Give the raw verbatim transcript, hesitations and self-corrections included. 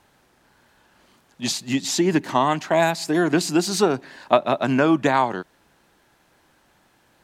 You, you see the contrast there? This, this is a, a, a no-doubter.